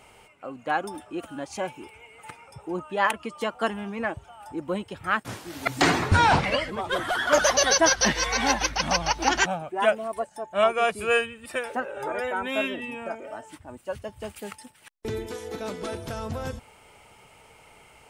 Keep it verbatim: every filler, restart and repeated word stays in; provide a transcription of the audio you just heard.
और दारू एक नशा है। वो प्यार के चक्कर में ना ये बहन के हाथ प्यार मोहब्बत सब चल चल चल चल।